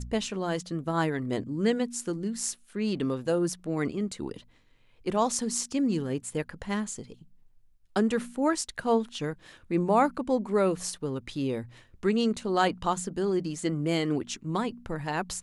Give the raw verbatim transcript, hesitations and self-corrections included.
specialized environment limits the loose freedom of those born into it, it also stimulates their capacity. Under forced culture, remarkable growths will appear, bringing to light possibilities in men which might, perhaps,